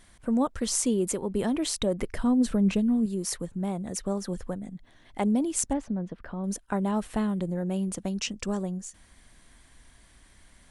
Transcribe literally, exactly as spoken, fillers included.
From what precedes, it will be understood that combs were in general use with men as well as with women, and many specimens of combs are now found in the remains of ancient dwellings.